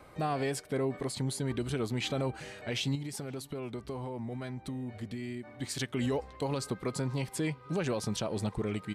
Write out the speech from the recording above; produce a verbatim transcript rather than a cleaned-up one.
Na věc, kterou prostě musím mít dobře rozmyšlenou a ještě nikdy jsem nedospěl do toho momentu, kdy bych si řekl, jo, tohle stoprocentně chci. Uvažoval jsem třeba o znaku relikví.